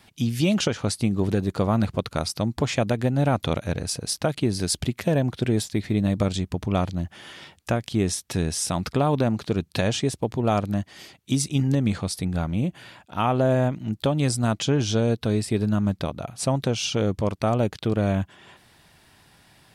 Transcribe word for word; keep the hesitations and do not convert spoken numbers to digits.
I większość hostingów dedykowanych podcastom posiada generator R S S. Tak jest ze Spreakerem, który jest w tej chwili najbardziej popularny. Tak jest z SoundCloudem, który też jest popularny i z innymi hostingami, ale to nie znaczy, że to jest jedyna metoda. Są też portale, które